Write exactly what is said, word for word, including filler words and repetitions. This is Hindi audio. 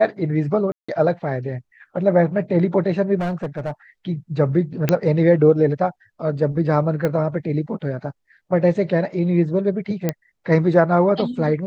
यार इनविजिबल होने के अलग फायदे हैं. मतलब वैसे मैं टेलीपोर्टेशन भी मांग सकता था कि जब भी मतलब एनीवेयर डोर ले लेता और जब भी जहां मन करता वहां पे टेलीपोर्ट हो जाता. बट ऐसे क्या है ना, इनविजिबल में भी ठीक है, कहीं भी जाना हुआ तो फ्लाइट में